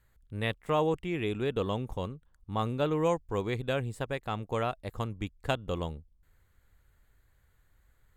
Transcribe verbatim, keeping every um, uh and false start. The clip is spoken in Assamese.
নেত্ৰাৱতী ৰেলৱে দলংখন মাংগালোৰৰ প্ৰৱেশদ্বাৰ হিচাপে কাম কৰা এখন বিখ্যাত দলং।